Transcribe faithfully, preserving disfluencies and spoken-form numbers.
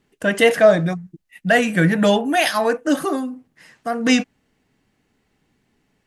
Thôi chết rồi, đừng- đây kiểu như đố mẹo ấy, tư toàn bịp.